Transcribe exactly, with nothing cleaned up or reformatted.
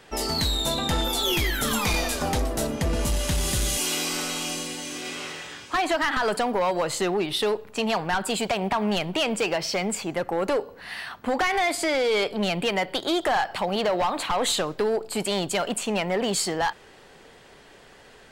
欢迎收看《Hello 中国》，我是吴宇舒。今天我们要继续带您到缅甸这个神奇的国度。蒲甘呢是缅甸的第一个统一的王朝首都，距今已经有一千年的历史了。